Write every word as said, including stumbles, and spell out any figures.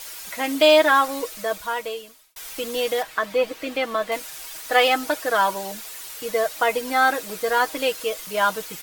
ഖണ്ഡേറാവു ദഭാഡെയും പിന്നീട് അദ്ദേഹത്തിന്റെ മകൻ ത്രയംബക് റാവുവും ഇത് പടിഞ്ഞാറ് ഗുജറാത്തിലേക്ക് വ്യാപിപ്പിച്ചു.